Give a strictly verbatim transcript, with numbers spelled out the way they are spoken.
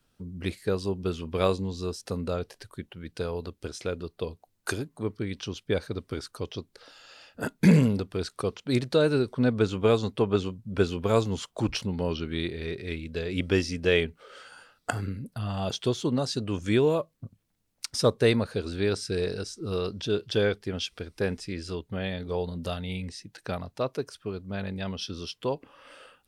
бих казал, безобразно за стандартите, които би трябвало да преследват този кръг, въпреки че успяха да прескочат да прескочат. Или това е, ако не безобразно, то без, безобразно скучно, може би, е, е идея и безидейно. А, що се отнася до Вила, сега те имаха, разбира се, Джерард имаше претенции за отменение гол на Дани Инкс и така нататък. Според мен нямаше защо.